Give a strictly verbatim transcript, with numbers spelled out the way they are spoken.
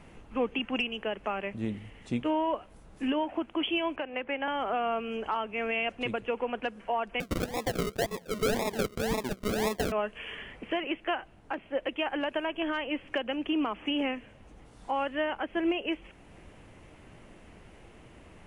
रोटी पूरी नहीं कर पा रहे जी, जी। तो लोग खुदकुशियों करने पे ना आ गए हुए हैं अपने बच्चों को, मतलब औरतें। और सर इसका क्या अल्लाह ताला के यहाँ इस कदम की माफी है? और असल में इस